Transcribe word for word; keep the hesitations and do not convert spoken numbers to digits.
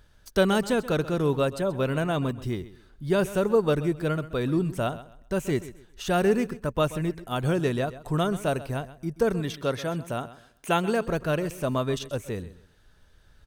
स्तनाच्या कर्करोगाच्या वर्णनामध्ये या सर्व वर्गीकरण पैलूंचा तसेच शारीरिक तपासणीत आढळलेल्या खुणांसारख्या इतर निष्कर्षांचा चांगल्या प्रकारे समावेश असेल.